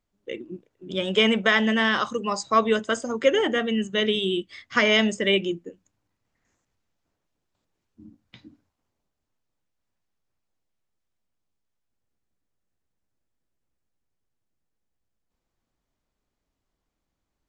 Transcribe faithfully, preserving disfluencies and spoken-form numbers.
يعني جانب بقى ان انا اخرج مع صحابي واتفسح وكده، ده بالنسبة لي حياة مثالية جدا.